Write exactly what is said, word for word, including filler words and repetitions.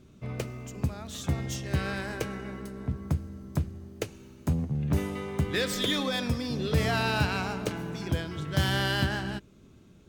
To my sunshine, let's you and me lay our feelings down.